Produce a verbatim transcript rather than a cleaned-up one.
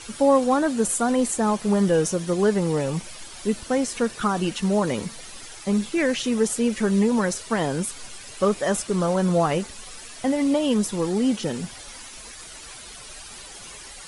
Before one of the sunny south windows of the living room, we placed her cot each morning, and here she received her numerous friends, both Eskimo and white, and their names were legion.